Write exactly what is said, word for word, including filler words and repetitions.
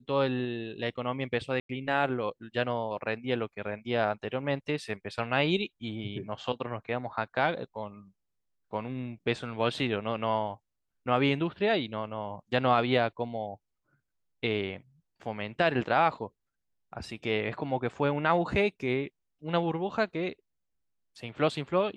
toda la economía empezó a declinar, lo- ya no rendía lo que rendía anteriormente, se empezaron a ir y Sí. nosotros nos quedamos acá con, con un peso en el bolsillo, no, no, no había industria y no, no, ya no había cómo eh, fomentar el trabajo. Así que es como que fue un auge que, una burbuja que se infló, se infló